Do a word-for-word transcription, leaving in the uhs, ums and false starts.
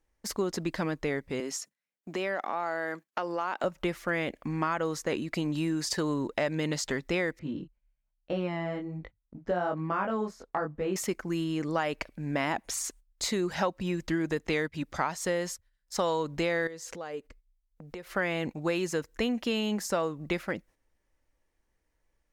school to become a therapist. There are a lot of different models that you can use to administer therapy. And the models are basically like maps to help you through the therapy process. So there's like different ways of thinking. So different